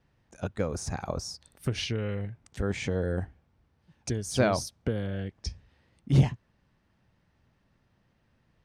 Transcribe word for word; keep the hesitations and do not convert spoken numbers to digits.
a ghost house. For sure. For sure. Disrespect. So, yeah.